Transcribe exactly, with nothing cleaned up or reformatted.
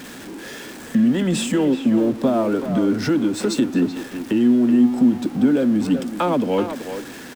Une émission où on parle de jeux de société et où on écoute de la musique hard rock